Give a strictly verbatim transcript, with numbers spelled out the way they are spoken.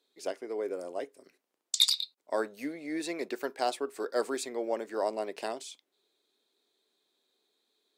exactly the way that I like them. Are you using a different password for every single one of your online accounts?